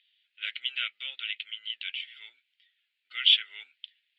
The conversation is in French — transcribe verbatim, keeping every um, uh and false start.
La gmina borde les gminy de Gliwice, Golczewo,